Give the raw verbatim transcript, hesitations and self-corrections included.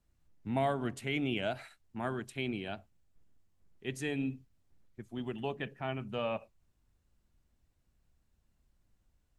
Mauritania, Mauritania. It's in, if we would look at kind of the